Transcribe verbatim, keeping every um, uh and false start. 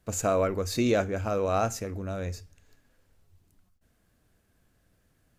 pasado algo así? ¿Has viajado a Asia alguna vez?